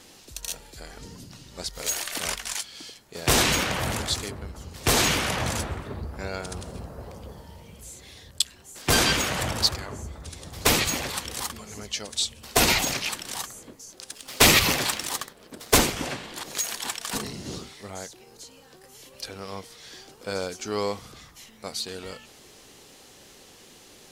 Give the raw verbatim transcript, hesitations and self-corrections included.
Okay, that's better. Right. Yeah, escape him. Um, scout. Not any make shots. Right. Turn it off. Uh, draw. That's the alert.